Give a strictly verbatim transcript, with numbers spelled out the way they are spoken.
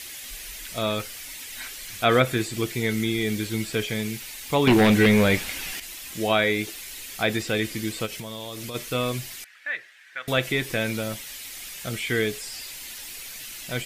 Uh, Aref is looking at me in the Zoom session, probably wondering like why I decided to do such monologue, but um, hey, felt like it, and uh, I'm sure it's